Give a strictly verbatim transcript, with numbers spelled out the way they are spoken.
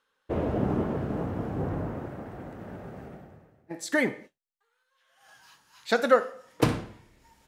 And scream. Shut the door.